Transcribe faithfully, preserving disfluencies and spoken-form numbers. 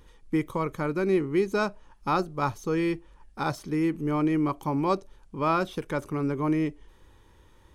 بیکار کردن ویزا از بحث‌های اصلی میان مقامات و شرکت کنندگان